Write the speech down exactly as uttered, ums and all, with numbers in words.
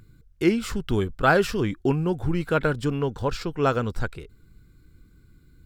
এই সুতোয় প্রায়শই অন্য ঘুড়ি কাটার জন্য ঘর্ষক লাগানো থাকে।